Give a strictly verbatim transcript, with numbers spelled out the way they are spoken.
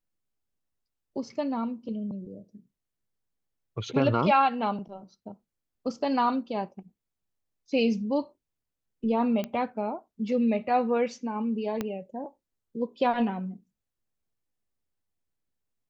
उसका नाम किन्होंने लिया था? उसका मतलब नाम। क्या नाम था उसका? उसका नाम क्या था? फेसबुक या मेटा का जो मेटावर्स नाम दिया गया था, वो क्या नाम है?